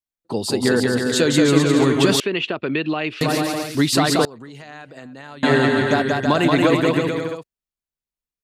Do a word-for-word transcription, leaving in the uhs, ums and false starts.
So you're, you're, so you, you were just finished up a midlife recycle, rehab, and now you're, you've got money to go, go, go, go, go.